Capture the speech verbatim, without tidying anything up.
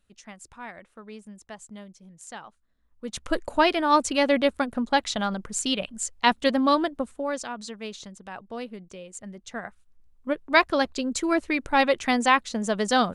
transpired for reasons best known to himself, which put quite an altogether different complexion on the proceedings. After the moment before his observations about boyhood days and the turf, re recollecting two or three private transactions of his own,